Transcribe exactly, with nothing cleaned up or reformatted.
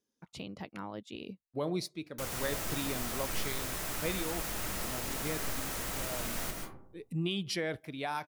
blockchain technology. When we speak about Web three and blockchain, very often you know, we get these um, knee-jerk reactions